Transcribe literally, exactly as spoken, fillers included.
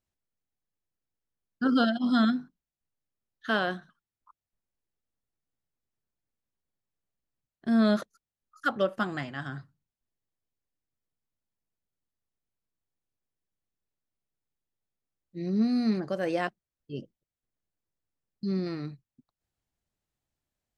อือฮะอือฮะค่ะเออขับรถฝั่งไหนนะคะอืมก็จะยากอีกอืม